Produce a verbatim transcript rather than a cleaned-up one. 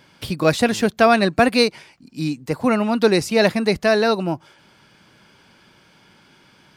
México. Ayer yo estaba en el parque y te juro, en un momento le decía a la gente que estaba al lado como...